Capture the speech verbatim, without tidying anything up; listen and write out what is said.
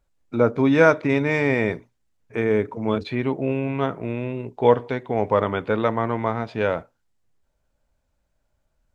La tuya tiene, eh, como decir, una- un corte como para meter la mano más hacia...